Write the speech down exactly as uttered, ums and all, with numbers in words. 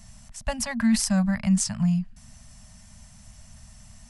Spencer grew sober instantly.